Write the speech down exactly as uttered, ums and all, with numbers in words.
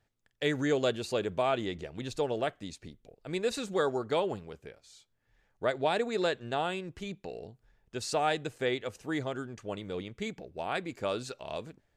a real legislative body again. We just don't elect these people. I mean, this is where we're going with this, right? Why do we let nine people decide the fate of three hundred twenty million people? Why? Because of